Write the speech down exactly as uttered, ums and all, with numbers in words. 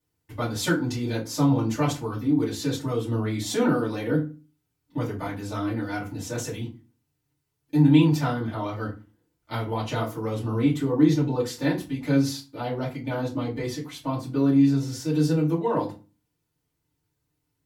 by the certainty that someone trustworthy would assist Rosemarie sooner or later, whether by design or out of necessity. In the meantime, however, I would watch out for Rosemarie to a reasonable extent because I recognized my basic responsibilities as a citizen of the world.